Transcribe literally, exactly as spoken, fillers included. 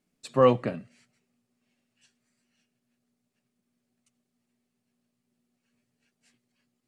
It's broken.